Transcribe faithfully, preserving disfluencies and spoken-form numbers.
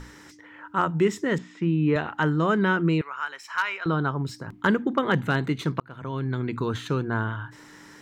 Uh, business, si uh, Alona May Rojales. Hi Alona, kamusta? Ano po bang advantage ng pagkakaroon ng negosyo na